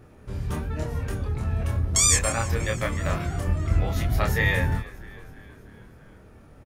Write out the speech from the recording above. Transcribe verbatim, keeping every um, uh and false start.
대단한 능력갑니다. 오십사 세에